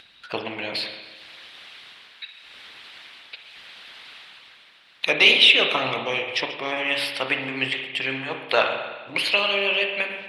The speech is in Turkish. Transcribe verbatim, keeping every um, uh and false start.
Sıkıldım biraz. Ya değişiyor kanka, böyle çok böyle stabil bir müzik türüm yok da bu sıralar öyle rap